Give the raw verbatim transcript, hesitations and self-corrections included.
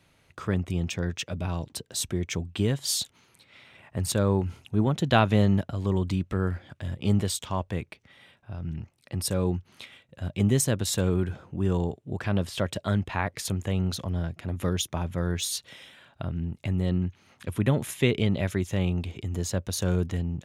Corinthian church about spiritual gifts. And so we want to dive in a little deeper uh, in this topic. Um, and so uh, in this episode, we'll we'll kind of start to unpack some things on a kind of verse by verse. Um, and then if we don't fit in everything in this episode, then